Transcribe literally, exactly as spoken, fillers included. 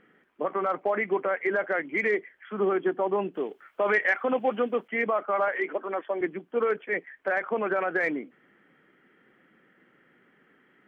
ঘটনার পরই গোটা এলাকা ঘিরে শুরু হয়েছে তদন্ত। তবে এখনো পর্যন্ত কে বা কারা এই ঘটনার সঙ্গে যুক্ত রয়েছে তা এখনো জানা যায়নি।